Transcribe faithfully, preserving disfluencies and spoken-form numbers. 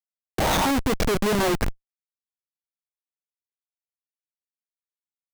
positive light.